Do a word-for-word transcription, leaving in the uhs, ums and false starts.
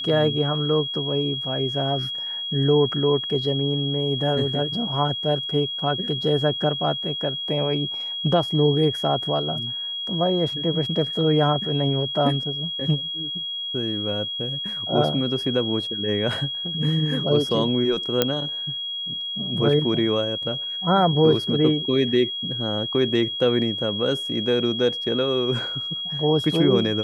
क्या है कि हम लोग तो वही भाई साहब लोट लोट के जमीन में इधर उधर जो हाथ पैर फेंक फाक के जैसा कर पाते करते हैं वही, दस लोग एक साथ वाला। तो भाई स्टेप स्टेप तो यहाँ पे नहीं होता हमसे तो। सही बात है। हाँ। उसमें तो सीधा वो चलेगा। हम्म, वो वही चीज। सॉन्ग भी होता था ना, वही तो। भोजपुरी वाला था। हाँ तो उसमें भोजपुरी। तो कोई देख हाँ कोई देखता भी नहीं था, बस इधर उधर चलो। कुछ भी भोजपुरी। होने दो।